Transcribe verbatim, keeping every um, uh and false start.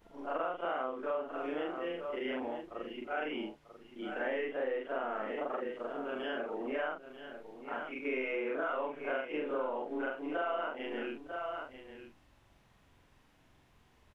La raza, ubicados ampliamente, queríamos participar y, y traer esa, esa, esa participación también a la comunidad. Así que nada, vamos a estar haciendo una juntada en el